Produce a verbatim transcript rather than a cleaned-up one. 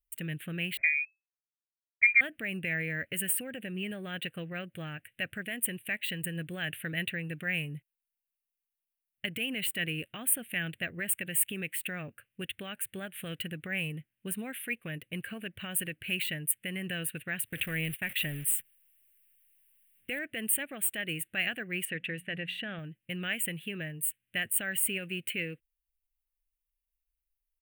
inflammation. Blood-brain barrier is a sort of immunological roadblock that prevents infections in the blood from entering the brain. A Danish study also found that risk of ischemic stroke, which blocks blood flow to the brain, was more frequent in COVID-positive patients than in those with respiratory infections. There have been several studies by other researchers that have shown, in mice and humans, that SARS-C o V two